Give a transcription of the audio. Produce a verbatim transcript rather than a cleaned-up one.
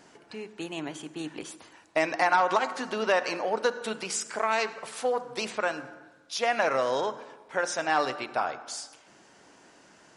tüüpi inimesi piiblist. And, and I would like to do that in order to describe four different general personality types.